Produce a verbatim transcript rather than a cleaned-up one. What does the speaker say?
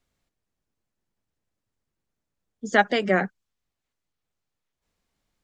Desapegar.